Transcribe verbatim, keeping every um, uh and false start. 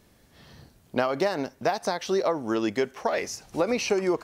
Now again, that's actually a really good price. Let me show you a